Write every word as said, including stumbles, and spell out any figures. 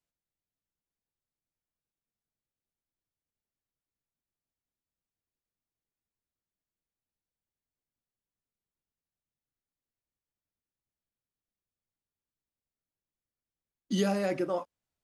Ja, ja, genau.